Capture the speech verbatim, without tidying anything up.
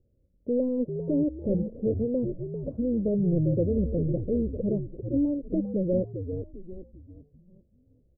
ꯀ꯭ꯂꯥꯁꯇ ꯀꯟꯁꯦꯞ ꯑꯃ ꯈꯪꯕ ꯉꯝꯗꯕ ꯃꯇꯝꯗ ꯑꯩ ꯈꯔ ꯂꯥꯡꯇꯛꯅꯕ